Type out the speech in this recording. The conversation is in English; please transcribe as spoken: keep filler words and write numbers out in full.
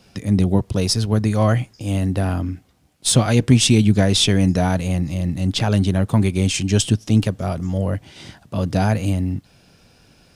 in the workplaces where they are. And um, so I appreciate you guys sharing that and, and, and challenging our congregation just to think about more about that. And